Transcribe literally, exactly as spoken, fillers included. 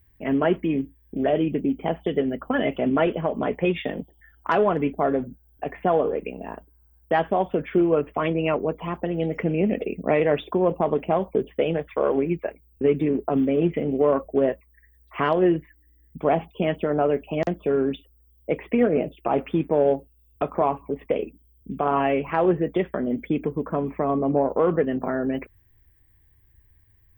and might be ready to be tested in the clinic and might help my patient, I want to be part of accelerating that. That's also true of finding out what's happening in the community, right? Our School of Public Health is famous for a reason. They do amazing work with how is breast cancer and other cancers experienced by people across the state, by how is it different in people who come from a more urban environment.